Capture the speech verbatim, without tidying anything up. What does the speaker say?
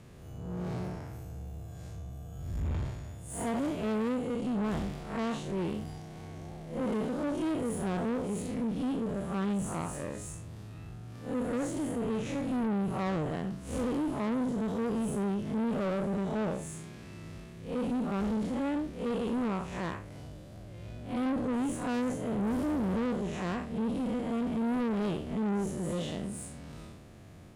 seven Area fifty-one, Crash three. The difficulty of this level is to compete with the flying saucers. The first is that they trick you when you follow them, so that you fall into the hole easily and then go over the holes. If you bump into them, they get you off track. And the police cars that move in the middle of the track make you hit them in your way and lose positions.